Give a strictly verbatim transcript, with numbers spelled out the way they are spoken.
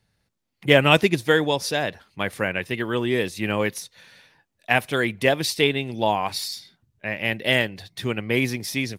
Yeah, no, I think it's very well said, my friend. I think it really is. You know, it's after a devastating loss and end to an amazing season